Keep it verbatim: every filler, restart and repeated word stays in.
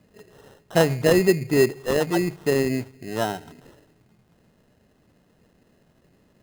Because David did everything right.